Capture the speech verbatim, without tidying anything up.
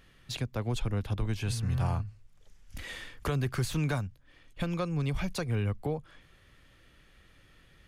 시겠다고 저를 다독여 주셨습니다. 음. 그런데 그 순간 현관문이 활짝 열렸고